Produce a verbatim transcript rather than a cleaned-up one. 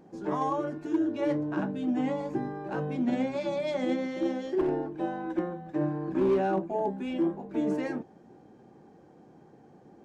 It's hard to get happiness, happiness. We are hoping for peace and